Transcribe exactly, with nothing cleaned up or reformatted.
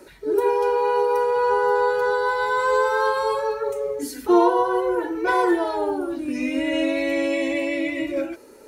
Love is for a melody.